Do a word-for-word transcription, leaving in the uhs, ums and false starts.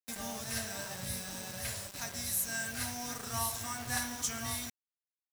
حدیث نور را خواندم چنین